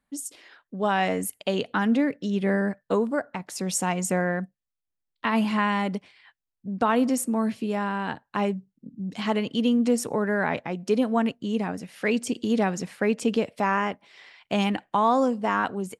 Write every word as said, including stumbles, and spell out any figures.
was a undereater, overexerciser. I had body dysmorphia. I had an eating disorder. I, I didn't want to eat. I was afraid to eat. I was afraid to get fat. And all of that was